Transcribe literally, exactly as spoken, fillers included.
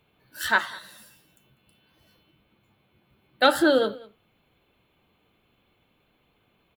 ค่ะ ก็คือ